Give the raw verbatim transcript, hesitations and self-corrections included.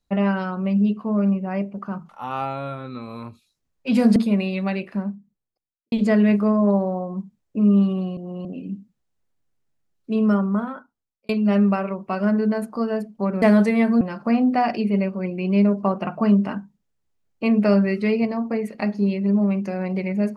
para México en esa época. Ah, no. Y yo no sé quién ir, marica. Y ya luego mi, mi mamá eh, la embarró pagando unas cosas por ya no tenía una cuenta y se le fue el dinero para otra cuenta. Entonces yo dije, no, pues aquí es el momento de vender esas